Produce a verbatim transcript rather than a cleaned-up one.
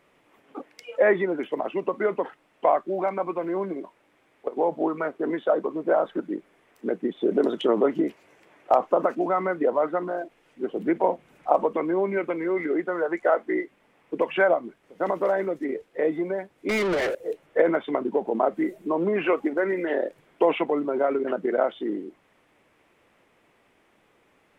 Έγινε και στο Μασού, το οποίο το, το ακούγαμε από τον Ιούνιο. Εγώ που είμαστε εμείς υποθέτω άσχετοι με τις δέμες ξενοδόχοι, αυτά τα ακούγαμε, διαβάζαμε στον τύπο από τον Ιούνιο τον Ιούλιο. Ήταν δηλαδή κάτι που το ξέραμε. Το θέμα τώρα είναι ότι έγινε, είναι ένα σημαντικό κομμάτι. Νομίζω ότι δεν είναι τόσο πολύ μεγάλο για να επηρεάσει